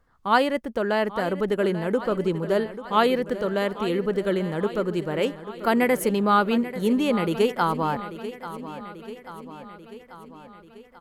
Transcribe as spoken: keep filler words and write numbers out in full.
ஆயிரத்து தொள்ளாயிரத்து அறுபதுகளின் நடுப்பகுதி முதல் ஆயிரத்து தொள்ளாயிரத்து எழுபதுகளின் நடுப்பகுதி வரை கன்னட சினிமாவின் இந்திய நடிகை ஆவார்.